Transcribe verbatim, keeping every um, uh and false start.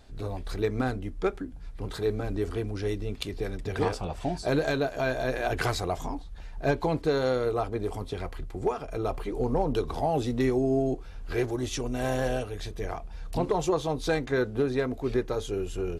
entre les mains du peuple, entre les mains des vrais moujahidines qui étaient à l'intérieur. Grâce à la France. Elle, elle, elle, elle, grâce à la France. Quand euh, l'armée des frontières a pris le pouvoir, elle l'a pris au nom de grands idéaux révolutionnaires, et cetera. Quand en soixante-cinq, le deuxième coup d'État se, se,